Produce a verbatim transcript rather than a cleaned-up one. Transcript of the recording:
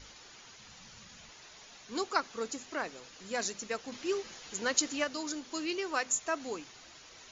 Ну как против правил? Я же тебя купил, значит, я должен повелевать с тобой.